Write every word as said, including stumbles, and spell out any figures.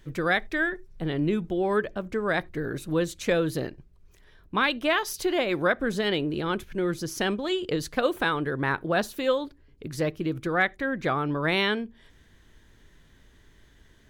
director and a new board of directors was chosen. My guest today representing the Entrepreneurs Assembly is co-founder Matt Westfield, executive director John Moran,